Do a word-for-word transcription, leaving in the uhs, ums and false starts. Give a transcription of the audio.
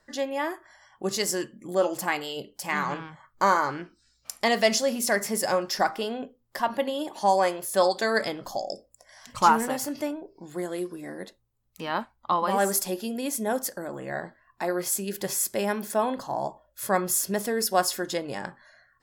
Virginia, which is a little tiny town. Mm-hmm. Um, and eventually he starts his own trucking company hauling filter and coal. Classic. Do you want to know something really weird? Yeah, always. While I was taking these notes earlier, I received a spam phone call from Smithers, West Virginia.